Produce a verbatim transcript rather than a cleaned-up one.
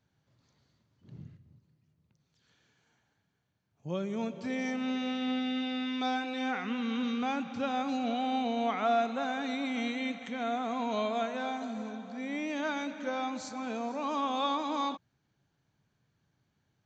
ويتم نعمته عليك ويهديك صراطا